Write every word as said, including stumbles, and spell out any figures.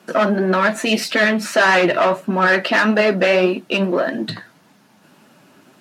on the northeastern side of Morecambe Bay, England.